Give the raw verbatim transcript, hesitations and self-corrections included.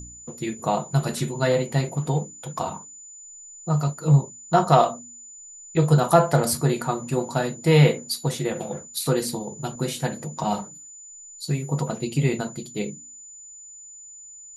っていうか、なんか自分がやりたいこととか、なんか、うん、なんか良くなかったらすぐに環境を変えて、少しでもストレスをなくしたりとか、そういうことができるようになってきて